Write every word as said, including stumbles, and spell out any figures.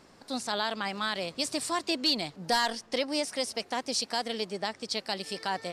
Un salar mai mare este foarte bine, dar trebuie să respectate și cadrele didactice calificate.